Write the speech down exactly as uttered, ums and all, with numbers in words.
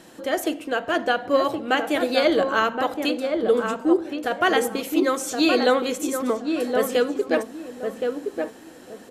C'est que tu n'as pas d'apport matériel à apporter, donc du coup, tu n'as pas l'aspect financier et l'investissement. Parce qu'il y a beaucoup de personnes.